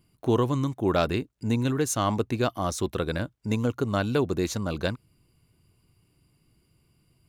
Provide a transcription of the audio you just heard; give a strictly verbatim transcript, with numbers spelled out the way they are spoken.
കുറവൊന്നും കൂടാതെ, നിങ്ങളുടെ സാമ്പത്തിക ആസൂത്രകന് നിങ്ങൾക്ക് നല്ല ഉപദേശം നൽകാൻ